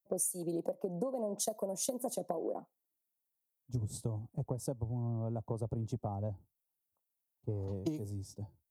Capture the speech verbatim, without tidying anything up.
possibili, perché dove non c'è conoscenza c'è paura. Giusto, e questa è proprio la cosa principale che, e, che esiste.